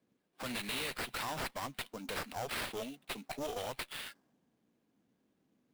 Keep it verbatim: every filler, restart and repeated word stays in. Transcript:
Von der Nähe zu Karlsbad und dessen Aufschwung zum Kurort